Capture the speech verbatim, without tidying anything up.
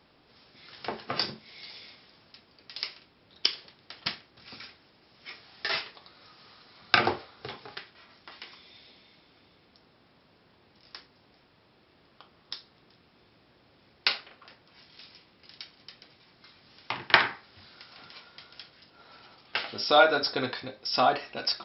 The side that's going to side that's